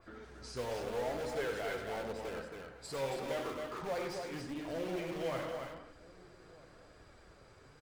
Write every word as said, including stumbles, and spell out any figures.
So we're almost there, guys. We're almost there. So remember, Christ is the only one